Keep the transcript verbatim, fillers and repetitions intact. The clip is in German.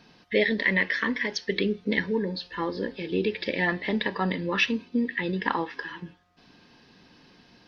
Während einer krankheitsbedingten Erholungspause erledigte er im Pentagon in Washington einige Aufgaben.